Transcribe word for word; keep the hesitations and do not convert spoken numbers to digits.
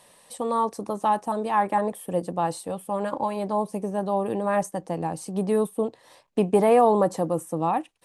on altıda zaten bir ergenlik süreci başlıyor. Sonra on yedi on sekize doğru üniversite telaşı. Gidiyorsun, bir birey olma çabası var.